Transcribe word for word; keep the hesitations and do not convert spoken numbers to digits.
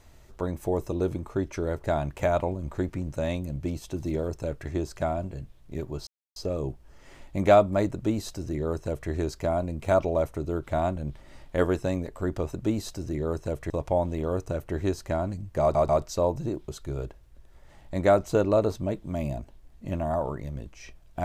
Bring forth the living creature of kind, cattle and creeping thing and beast of the earth after his kind. And it was so. And God made the beast of the earth after his kind, and cattle after their kind, and everything that creepeth the beast of the earth after upon the earth after his kind. And God, God saw that it was good. And God said, let us make man in our image,